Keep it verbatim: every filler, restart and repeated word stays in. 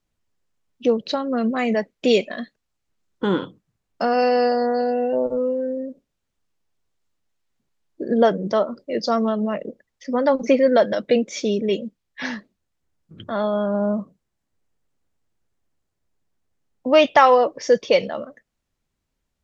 有专门卖的店啊。嗯，呃，冷的有专门卖的，什么东西是冷的？冰淇淋。呃，味道是甜的吗？